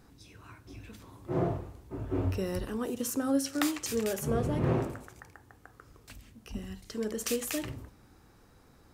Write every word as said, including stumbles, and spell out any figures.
You are beautiful. Good. I want you to smell this for me. Tell me what it smells like. Good. Tell me what this tastes like.